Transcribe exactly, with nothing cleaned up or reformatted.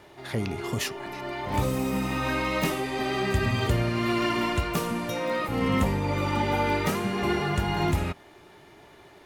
خیلی خوش اومدید.